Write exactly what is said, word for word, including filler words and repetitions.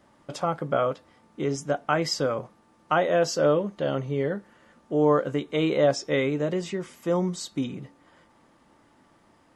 to talk about is the I S O. I S O down here, or the A S A, that is your film speed.